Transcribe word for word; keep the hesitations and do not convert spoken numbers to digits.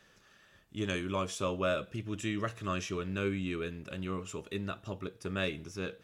you know, lifestyle where people do recognise you and know you, and, and you're sort of in that public domain? Does it